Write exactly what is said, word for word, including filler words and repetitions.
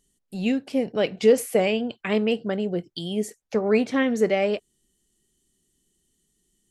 you can, like, just saying I make money with ease three times a day